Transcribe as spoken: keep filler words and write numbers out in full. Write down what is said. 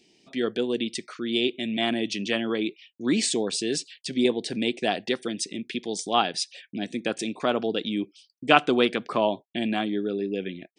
your ability to create and manage and generate resources to be able to make that difference in people's lives. And I think that's incredible that you got the wake-up call and now you're really living it.